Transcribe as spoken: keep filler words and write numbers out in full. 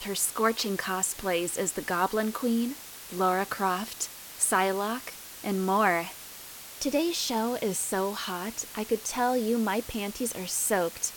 her scorching cosplays as the Goblin Queen, Lara Croft, Psylocke, and more. Today's show is so hot, I could tell you my panties are soaked.